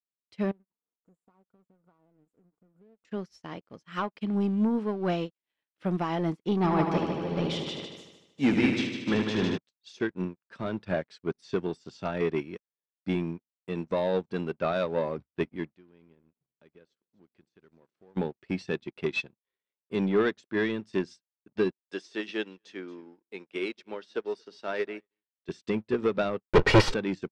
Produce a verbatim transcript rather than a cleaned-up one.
turn the cycles of violence into virtual cycles? How can we move away from violence in our daily relationships? You've each mentioned certain contacts with civil society, being involved in the dialogue that you're doing in, I guess, would consider more formal peace education. In your experience, is the decision to engage more civil society distinctive about the peace studies